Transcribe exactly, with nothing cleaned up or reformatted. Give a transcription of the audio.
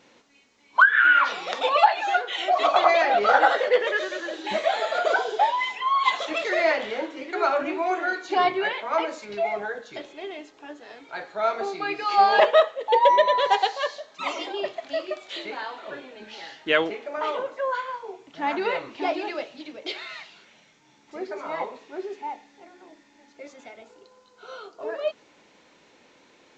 Come on, we won't hurt you. Can I do it? I promise you we won't hurt you. It's Nana's present. I promise you. Oh my god. Maybe, maybe it's too loud for him in here. Yeah. Well, take him out. I don't know how. Can I do it? Can yeah, you do it? You do it. Where's his head? Where's his head? I don't know. There's his head. I see it. Oh my.